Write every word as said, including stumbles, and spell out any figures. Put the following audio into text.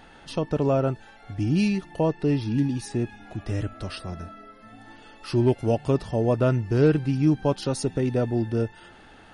Чатырларын бик каты җил исеп күтәреп ташлады. Шул ук вакыт һавадан бер дию патшасы пәйда булды.